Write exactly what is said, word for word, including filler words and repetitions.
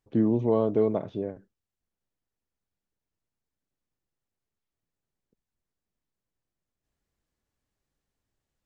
比如说都有哪些？